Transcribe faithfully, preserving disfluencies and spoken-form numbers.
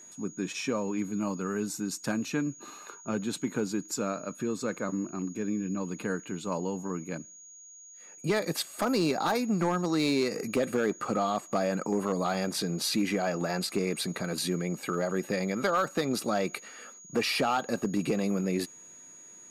with this show, even though there is this tension, uh, just because it's uh, it feels like I'm I'm getting to know the characters all over again. Yeah, it's funny. I normally get very put off by an over-reliance in C G I landscapes and kind of zooming through everything. And there are things like the shot at the beginning when they